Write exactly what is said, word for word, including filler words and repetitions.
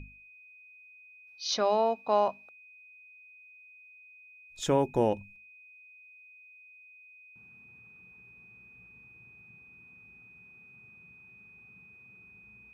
証拠、証拠。